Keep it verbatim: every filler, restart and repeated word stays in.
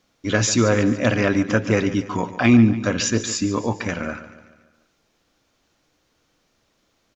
migrazioaren errealitatearekiko hain pertzepzio okerra.